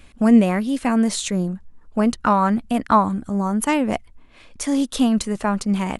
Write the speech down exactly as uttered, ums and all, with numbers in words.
When there he found the stream, went on and on alongside of it, till he came to the fountain head.